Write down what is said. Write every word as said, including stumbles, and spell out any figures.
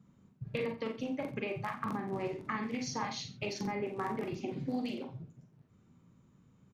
El actor que interpreta a Manuel André Sachs es un alemán de origen judío.